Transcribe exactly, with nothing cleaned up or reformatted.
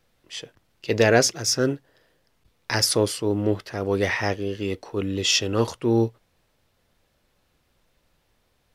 میشه که در اصل اصلا اساس و محتوای حقیقی کل شناخت و